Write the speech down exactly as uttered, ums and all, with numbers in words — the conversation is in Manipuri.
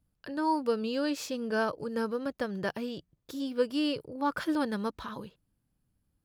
ꯑꯅꯧꯕ ꯃꯤꯑꯣꯏꯁꯤꯡꯒ ꯎꯅꯕ ꯃꯇꯝꯗ ꯑꯩ ꯀꯤꯕꯒꯤ ꯋꯥꯈꯜꯂꯣꯟ ꯑꯃ ꯐꯥꯎꯏ꯫